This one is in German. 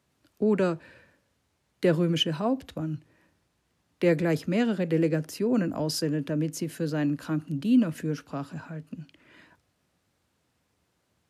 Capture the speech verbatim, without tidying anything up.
Oder der römische Hauptmann, der gleich mehrere Delegationen aussendet, damit sie für seinen kranken Diener Fürsprache halten.